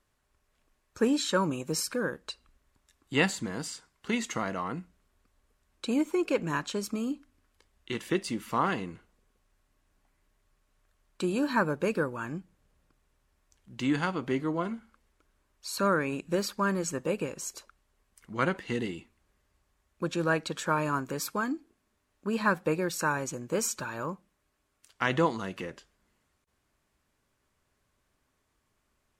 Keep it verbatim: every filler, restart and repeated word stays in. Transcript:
Please show me the skirt. Yes, miss. Please try it on. Do you think it matches me? It fits you fine. Do you have a bigger one? Do you have a bigger one? Sorry, this one is the biggest. What a pity. Would you like to try on this one? We have bigger size in this style. I don't like it.